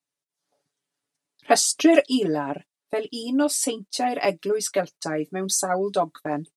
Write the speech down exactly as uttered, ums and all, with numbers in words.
Rhestrir Ilar fel un o seintiau'r Eglwys Geltaidd mewn sawl dogfen.